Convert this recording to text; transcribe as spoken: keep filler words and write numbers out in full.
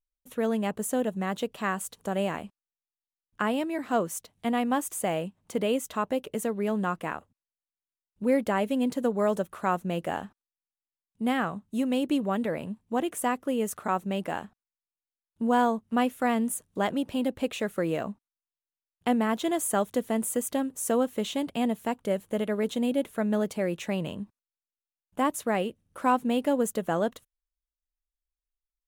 thrilling episode of Magic Cast dot A I. I am your host, and I must say, today's topic is a real knockout. We're diving into the world of Krav Maga. Now, you may be wondering, what exactly is Krav Maga? Well, my friends, let me paint a picture for you. Imagine a self-defense system so efficient and effective that it originated from military training. That's right, Krav Maga was developed